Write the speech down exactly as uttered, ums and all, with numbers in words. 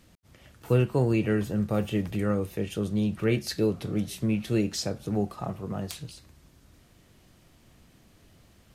Political leaders and Budget Bureau officials need great skill to reach mutually acceptable compromises.